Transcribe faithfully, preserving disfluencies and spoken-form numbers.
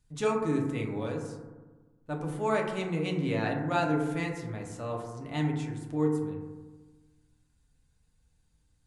The joke of the thing was that before I came to India, I'd rather fancied myself as an amateur sportsman.